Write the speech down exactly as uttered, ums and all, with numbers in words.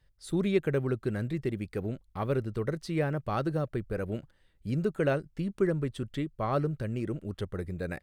சூரியக் கடவுளுக்கு நன்றி தெரிவிக்கவும், அவரது தொடர்ச்சியான பாதுகாப்பைப் பெறவும் இந்துக்களால் தீப்பிழம்பைச் சுற்றி பாலும் தண்ணீரும் ஊற்றப்படுகின்றன.